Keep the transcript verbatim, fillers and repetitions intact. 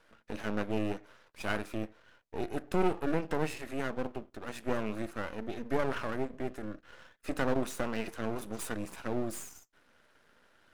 الهمجيه مش عارف ايه. الطرق اللي انت ماشي فيها برضو بتبقاش بيئه نظيفه، البيئه اللي حواليك بيئه ال... في تلوث سمعي، تلوث بصري، تلوث